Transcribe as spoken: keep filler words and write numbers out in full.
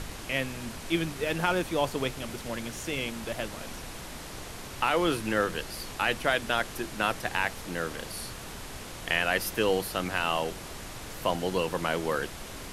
And even and how did it feel also waking up this morning and seeing the headlines? I was nervous. I tried not to not to act nervous, and I still somehow fumbled over my word.